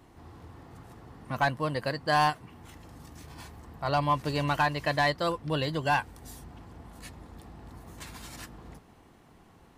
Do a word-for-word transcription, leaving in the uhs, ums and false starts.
Makan pun di kereta. Kalau mau pergi makan di kedai itu boleh juga.